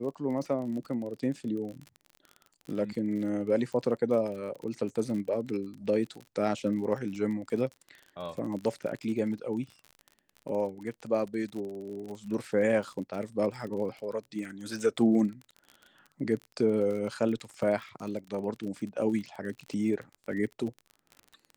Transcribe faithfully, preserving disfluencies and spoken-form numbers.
باكله مثلا ممكن مرتين في اليوم، لكن بقالي فترة كده قلت التزم بقى بالدايت وبتاع عشان بروح الجيم وكده، اه فنضفت اكلي جامد قوي. اه وجبت بقى بيض وصدور فراخ وانت عارف بقى الحاجة والحوارات دي يعني، وزيت زيتون. جبت آه، خل تفاح، قال لك ده برضو مفيد قوي لحاجات كتير فجبته.